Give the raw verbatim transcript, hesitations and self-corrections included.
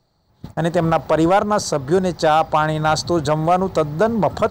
અને તેમના પરિવારના સભ્યોને ચા પાણી નાસ્તો જમવાનું તદ્દન મફત